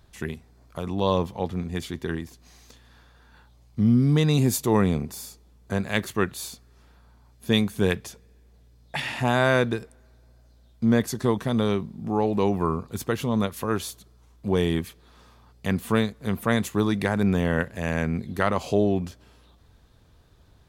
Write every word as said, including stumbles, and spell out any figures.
history. I love alternate history theories. Many historians and experts think that had Mexico kind of rolled over, especially on that first wave, and, Fran- and France really got in there and got a hold